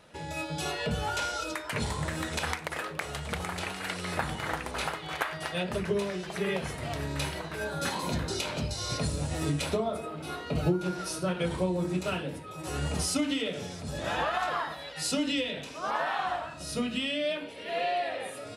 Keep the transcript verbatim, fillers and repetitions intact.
Это было интересно. И кто будет с нами в полуфинале? Судьи! Судьи! Судьи!